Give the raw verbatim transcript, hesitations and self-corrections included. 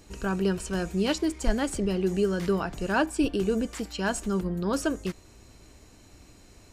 проблем в своей внешности, она себя любила до операции и любит сейчас с новым носом и